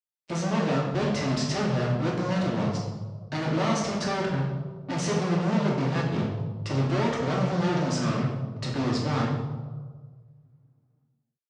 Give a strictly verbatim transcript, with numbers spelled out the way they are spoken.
His mother begged him to tell her what the matter was, and at last he told her, and said he would never be happy till he brought one of the maidens home to be his wife.